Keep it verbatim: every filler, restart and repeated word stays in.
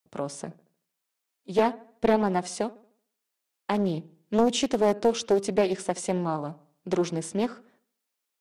вопросы. Я? Прямо на все? Они, но учитывая то, что у тебя их совсем мало, дружный смех,